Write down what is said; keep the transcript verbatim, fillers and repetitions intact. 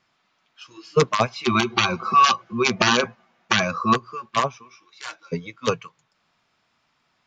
鼠丝拔气为百科为百百合科拔属属下的一个种。